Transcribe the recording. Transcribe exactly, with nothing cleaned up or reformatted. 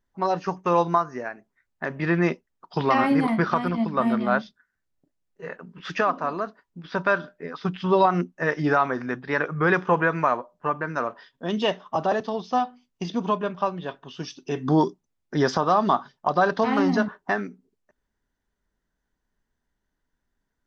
Yapmaları çok zor olmaz yani. Yani birini kullanır, bir, bir Aynen, kadını aynen, aynen. kullanırlar, e, suça atarlar. Bu sefer e, suçsuz olan e, idam edilebilir. Yani böyle problem var, problemler var. Önce adalet olsa hiçbir problem kalmayacak bu suç e, bu yasada, ama adalet olmayınca Aynen. hem